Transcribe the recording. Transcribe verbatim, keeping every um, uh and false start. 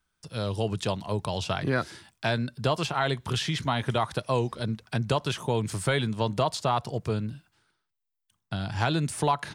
uh, Robert-Jan ook al zei. Ja. En dat is eigenlijk precies mijn gedachte ook. En, en dat is gewoon vervelend, want dat staat op een uh, hellend vlak